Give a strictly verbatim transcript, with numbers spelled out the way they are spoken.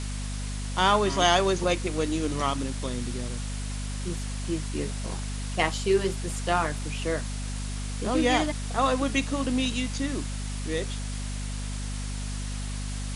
I always like. I always liked it when you and Robin are playing together. He's he's beautiful. Cashew is the star for sure. Did oh yeah. Oh, it would be cool to meet you too, Rich.